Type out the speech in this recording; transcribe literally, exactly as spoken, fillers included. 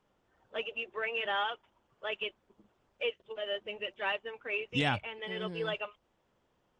like if you bring it up, like it's it's one of those things that drives them crazy. Yeah. And then it'll mm-hmm. be like a